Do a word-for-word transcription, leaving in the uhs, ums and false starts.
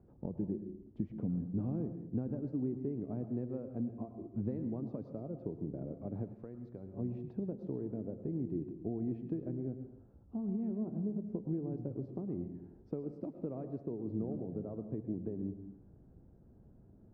Or did it just come in? No, no, that was the weird thing. I had never, and I, then once I started talking about it, I'd have friends going, oh, you should tell that story about that thing you did, or you should do, and you go, oh yeah, right, I never thought, realised that was funny. So it was stuff that I just thought was normal that other people would then